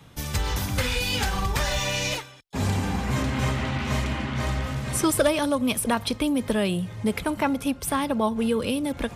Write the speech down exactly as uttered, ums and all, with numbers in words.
សួស្តីអស់លោកអ្នកស្ដាប់ជាទីមេត្រីនៅក្នុងកម្មវិធីផ្សាយរបស់ วี អូ เอ នៅ